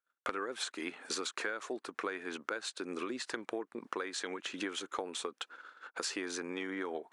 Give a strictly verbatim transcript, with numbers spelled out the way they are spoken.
Paderewski is as careful to play his best in the least important place in which he gives a concert as he is in New York.